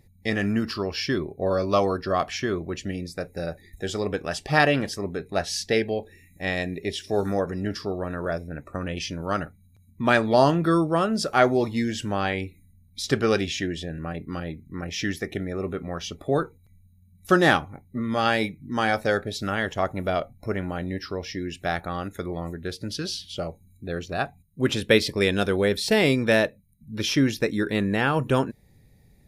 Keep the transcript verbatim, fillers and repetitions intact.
in a neutral shoe or a lower drop shoe, which means that the there's a little bit less padding, it's a little bit less stable, and it's for more of a neutral runner rather than a pronation runner. My longer runs, I will use my stability shoes in, my my my shoes that give me a little bit more support. For now, my myotherapist and I are talking about putting my neutral shoes back on for the longer distances, so there's that. Which is basically another way of saying that the shoes that you're in now don't